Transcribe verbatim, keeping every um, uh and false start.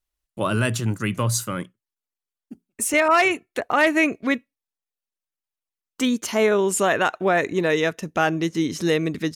What a legendary boss fight. See, I I think with details like that, where you know you have to bandage each limb individually,